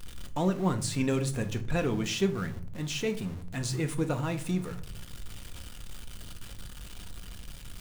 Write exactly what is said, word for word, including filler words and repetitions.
All at once he noticed that Geppetto was shivering and shaking as if with a high fever.